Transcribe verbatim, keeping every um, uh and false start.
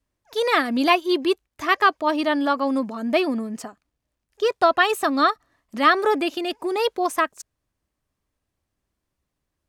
किन हामीलाई यी बित्थाका पहिरन लगाउनु भन्दै हुनुहुन्छ? के तपाईँसँग राम्रो देखिने कुनै पोसाक छ?